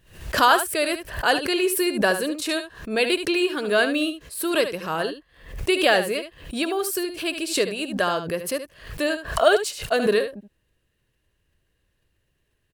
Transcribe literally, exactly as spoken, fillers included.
خاص کٔرِتھ الکلی سۭتۍ دزُن چھُ میڈیکلی ہنگٲمی صورتحال تِکیازِ یِمو سۭتۍ ہیٚکہِ شدید داغ گٔژھتھ تہٕ أچھ أنٛدرٕ۔